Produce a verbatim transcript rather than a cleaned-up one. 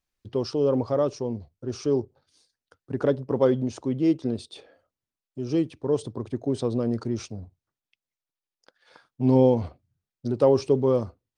то Шридар Махарадж, он решил прекратить проповедническую деятельность и жить, просто практикуя сознание Кришны. Но для того, чтобы